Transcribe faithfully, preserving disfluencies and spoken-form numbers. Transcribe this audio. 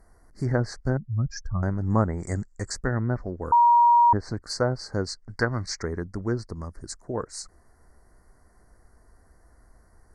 He has spent much time and money in experimental work. His success has demonstrated the wisdom of his course.